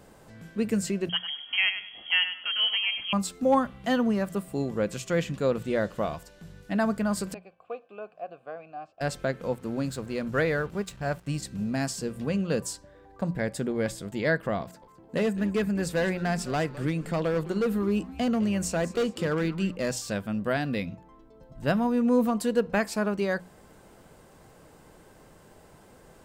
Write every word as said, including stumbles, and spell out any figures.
We can see the once more, and we have the full registration code of the aircraft. And now we can also take a quick look at a very nice aspect of the wings of the Embraer, which have these massive winglets compared to the rest of the aircraft. They have been given this very nice light green color of the livery, and on the inside they carry the S seven branding. Then when we move on to the backside of the aircraft,